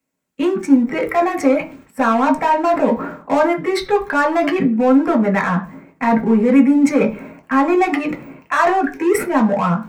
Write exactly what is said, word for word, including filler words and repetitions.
ᱤᱧ ᱪᱤᱱᱛᱟᱹᱜ ᱠᱟᱱᱟ ᱡᱮ ᱥᱟᱶᱟᱨ ᱛᱟᱞᱢᱟ ᱫᱚ ᱚᱱᱤᱨᱫᱤᱥᱴᱚ ᱠᱟᱞ ᱞᱟᱹᱜᱤᱫ ᱵᱚᱱᱫᱚ ᱢᱮᱱᱟᱜᱼᱟ ᱟᱨ ᱩᱭᱦᱟᱹᱨ ᱤᱫᱟᱹᱧ ᱡᱮ ᱟᱞᱮ ᱞᱟᱹᱜᱤᱫ ᱟᱨᱦᱚᱸ ᱛᱤᱥ ᱧᱟᱢᱚᱜᱼᱟ ᱾